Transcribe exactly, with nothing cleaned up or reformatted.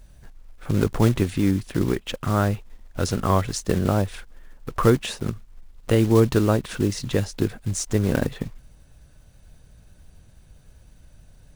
from the point of view through which I, as an artist in life, approach them, they were delightfully suggestive and stimulating.